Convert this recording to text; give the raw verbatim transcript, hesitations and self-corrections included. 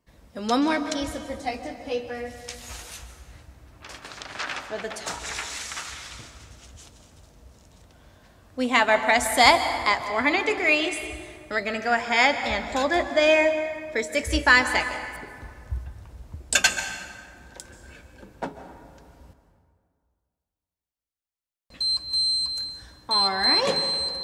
And one more piece of protective paper for the top. We have our press set at four hundred degrees, and we're gonna go ahead and hold it there for sixty-five seconds. All right.